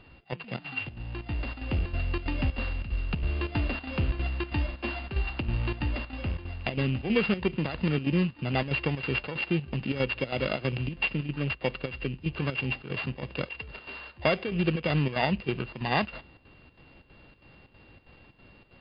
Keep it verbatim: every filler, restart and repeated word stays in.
Okay. Einen wunderschönen guten Tag, meine Lieben. Mein Name ist Thomas Ostrowski und ihr hört gerade euren liebsten Lieblingspodcast, den E-Commerce Inspiration Podcast. Heute wieder mit einem Roundtable-Format.